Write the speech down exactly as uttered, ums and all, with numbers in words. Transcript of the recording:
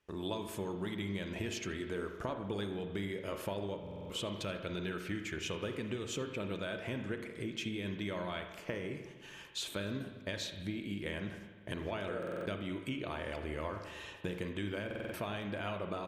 love for reading and history, there probably will be a follow-up of some type in the near future. So they can do a search under that, Hendrik, H E N D R I K, Sven, S V E N, and Weiler, W E I L E R. They can do that, find out about